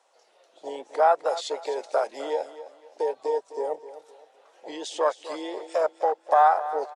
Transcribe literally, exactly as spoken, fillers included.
e em cada secretaria perder tempo. Isso aqui é poupar o